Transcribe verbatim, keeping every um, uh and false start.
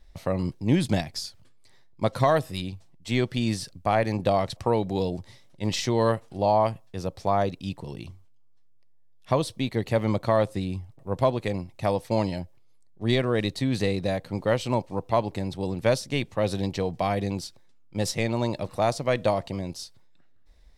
from Newsmax. McCarthy, G O P's Biden docs probe will ensure law is applied equally. House Speaker Kevin McCarthy, Republican, California, reiterated Tuesday that congressional Republicans will investigate President Joe Biden's mishandling of classified documents